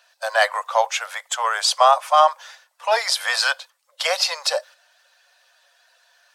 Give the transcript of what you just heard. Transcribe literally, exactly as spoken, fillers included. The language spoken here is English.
an Agriculture Victoria Smart Farm, please visit Get Into